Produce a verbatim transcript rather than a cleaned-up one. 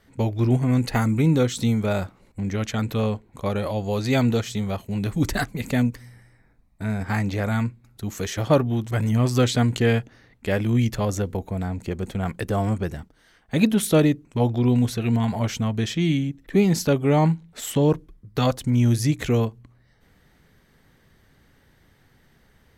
با گروهمون تمرین داشتیم و اونجا چند تا کار آوازی هم داشتیم و خونده بودم، یکم حنجرم تو فشار بود و نیاز داشتم که گلویی تازه بکنم که بتونم ادامه بدم. اگه دوست دارید با گروه موسیقی ما هم آشنا بشید، توی اینستاگرام سورب دات میوزیک رو